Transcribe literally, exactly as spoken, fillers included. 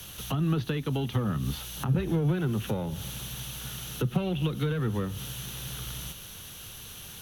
Unmistakable terms. I think we'll win in the fall. The polls look good everywhere.